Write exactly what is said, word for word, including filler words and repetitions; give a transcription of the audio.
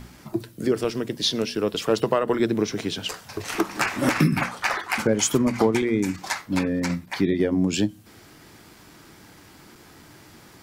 διορθώσουμε και τις συνοσυρότητες. Ευχαριστώ πάρα πολύ για την προσοχή σας. Ευχαριστούμε πολύ, ε, κύριε Γιαμούζη.